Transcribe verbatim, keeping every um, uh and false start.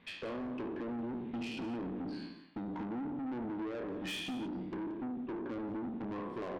Estavam tocando instrumentos, incluindo uma mulher vestida de preto tocando uma flauta.